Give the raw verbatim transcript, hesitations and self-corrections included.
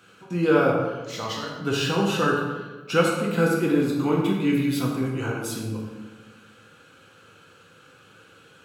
The uh, shell shark. The shell shark, just because it is going to give you something that you haven't seen before.